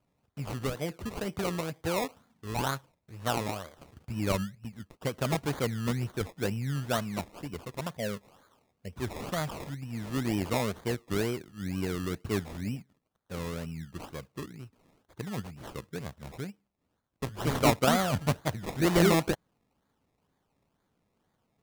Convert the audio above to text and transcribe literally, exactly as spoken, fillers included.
Vous verrez tout simplement pas la valeur. Puis, euh, comment peut se manifester la mise en marché? Il y a ça, comment on, on peut sensibiliser les gens au fait que le, le produit euh, disrupteur. Comment on dit disrupteur en français? Disrupteur. L'élémentaire.